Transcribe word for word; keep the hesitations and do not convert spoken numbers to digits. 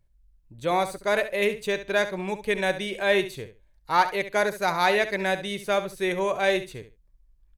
जौंस्कर एहि क्षेत्रक मुख्य नदी अछि आ एकर सहायक नदीसभ सेहो अछि।